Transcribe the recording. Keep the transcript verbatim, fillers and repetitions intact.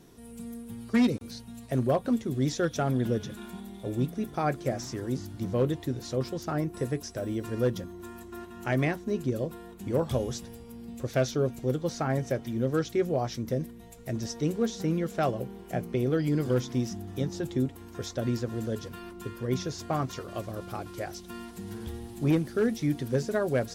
Greetings, and welcome to Research on Religion, a weekly podcast series devoted to the social scientific study of religion. I'm Anthony Gill, your host, Professor of Political Science at the University of Washington, and Distinguished Senior Fellow at Baylor University's Institute for Studies of Religion, the gracious sponsor of our podcast. We encourage you to visit our website